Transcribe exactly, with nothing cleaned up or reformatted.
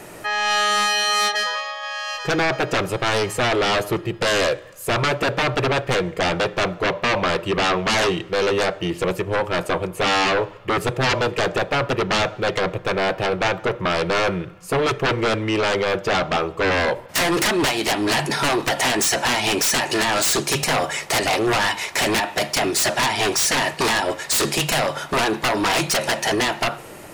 คณะประจำสภาแห่งชาติลาวสุดที่แปดสามารถจัดตั้งปฏิบัติแผนการได้ต่ำกว่าเป้าหมายที่วางไว้ในระยะปี สองพันสิบหก ถึง สองพันยี่สิบ โดยเฉพาะเป็นการจัดตั้งปฏิบัติในการพัฒนาทางด้านกฎหมายนั้นส่งผลเงินมีรายงานจากบางกอกท่านคำใบดำรัฐห้องประธานสภาแห่งชาติลาวสุดที่เก้าแถลงว่าคณะประจำสภาแห่งชาติลาวสุดที่เก้าวางเป้าหมายจะพัฒนาปรับ